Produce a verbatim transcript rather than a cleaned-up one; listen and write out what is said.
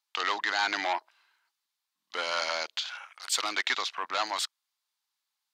toliau gyvenimo, bet atsiranda kitos problemos,